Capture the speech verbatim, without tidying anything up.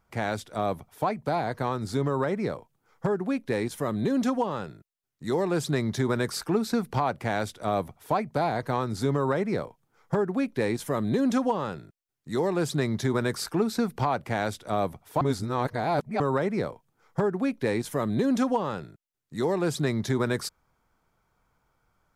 Cast of Fight Back on Zoomer Radio. Heard weekdays from noon to one. You're listening to an exclusive podcast of Fight Back on Zoomer Radio. Heard weekdays from noon to one. You're listening to an exclusive podcast of Zoomer Radio. Heard weekdays from noon to one. You're listening to an ex-